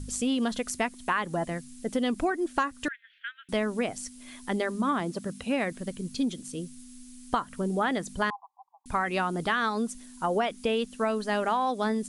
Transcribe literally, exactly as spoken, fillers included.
sea must expect bad weather. It's an important factor in the sum of their risk, and their minds are prepared for the contingency. But when one has planned a party on the Downs, a wet day throws out all one's